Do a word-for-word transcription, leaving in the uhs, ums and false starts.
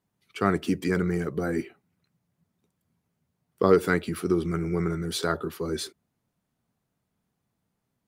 trying to keep the enemy at bay. Father, thank you for those men and women and their sacrifice.